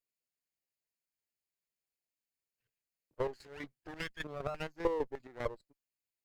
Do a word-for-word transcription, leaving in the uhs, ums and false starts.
Pues hoy tuve, tenía ganas de, de llegar a escuchar